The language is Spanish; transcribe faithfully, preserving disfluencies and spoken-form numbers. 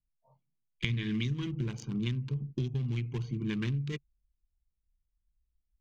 En el mismo emplazamiento hubo muy posiblemente